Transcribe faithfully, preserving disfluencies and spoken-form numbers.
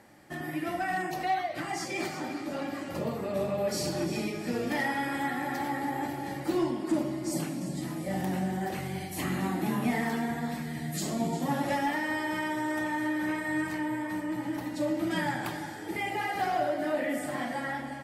위로가 다시 한번 보고 싶구나. 쿵쿵 상자야 사랑야 좋아가 조금만 내가 더 널 사랑